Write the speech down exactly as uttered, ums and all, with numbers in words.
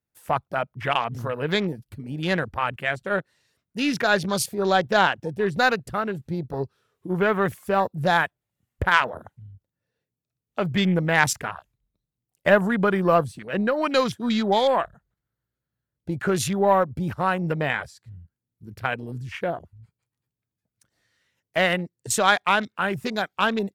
fucked up job for a living, a comedian or podcaster. These guys must feel like that, that there's not a ton of people who've ever felt that power of being the mascot. Everybody loves you, and no one knows who you are because you are behind the mask, the title of the show. And so I, I'm, I think I'm, I'm in